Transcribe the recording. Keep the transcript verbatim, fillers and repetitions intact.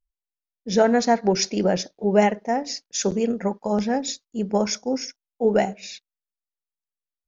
Zones arbustives obertes, sovint rocoses i boscos oberts.